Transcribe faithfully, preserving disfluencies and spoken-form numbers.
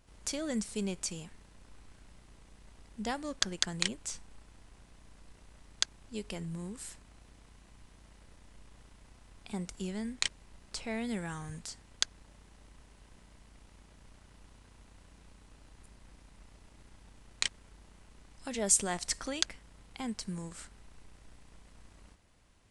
till infinity. Double click on it. You can move and even turn around. Or just left click and move.